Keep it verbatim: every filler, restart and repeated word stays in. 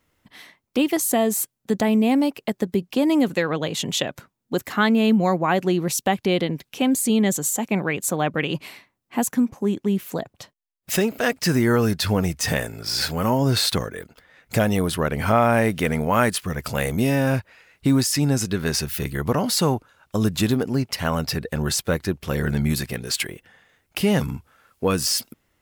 Davis says the dynamic at the beginning of their relationship, with Kanye more widely respected and Kim seen as a second-rate celebrity, has completely flipped. Think back to the early twenty tens, when all this started. Kanye was riding high, getting widespread acclaim. Yeah, he was seen as a divisive figure, but also a legitimately talented and respected player in the music industry. Kim was,